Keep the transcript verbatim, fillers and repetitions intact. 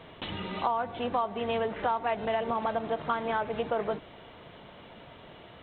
और chief of the naval staff admiral Mohammad Amjad Khan ने आज़ादी की तुर्बत